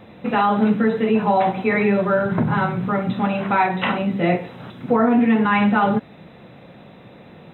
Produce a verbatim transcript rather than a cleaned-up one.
thousand for City Hall carried over um, from twenty-five twenty-six, four hundred nine thousand